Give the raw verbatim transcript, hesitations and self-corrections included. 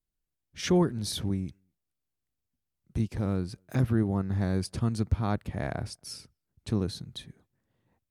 short and sweet, because everyone has tons of podcasts to listen to.